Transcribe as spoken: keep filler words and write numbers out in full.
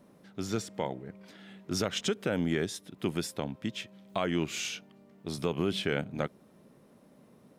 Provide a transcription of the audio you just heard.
zespoły. Zaszczytem jest tu wystąpić, a już zdobycie na